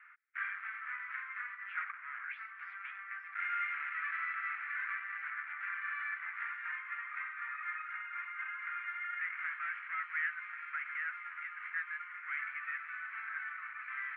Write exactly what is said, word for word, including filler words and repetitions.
Thank you very much, Frogman. This is my guest, independent writing and editing professional,